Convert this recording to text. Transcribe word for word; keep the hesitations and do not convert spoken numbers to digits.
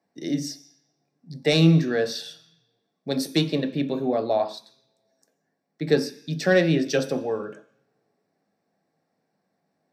is dangerous when speaking to people who are lost, because eternity is just a word.